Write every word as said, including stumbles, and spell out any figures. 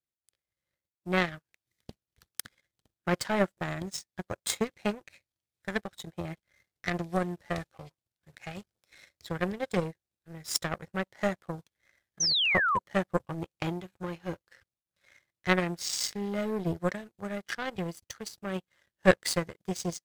Now, my tie-off bands, I've got two pink for the bottom here and one purple, okay? So what I'm going to do, I'm going to start with my purple. I'm going to pop the purple on the end of my hook. And I'm slowly, what I, what I try and do is twist my hook so that this is